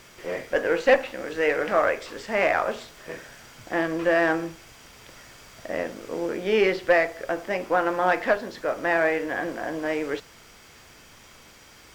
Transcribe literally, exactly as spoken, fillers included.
Okay. But the reception was there at Horrocks' house. Okay. And um, uh, years back, I think one of my cousins got married, and, and the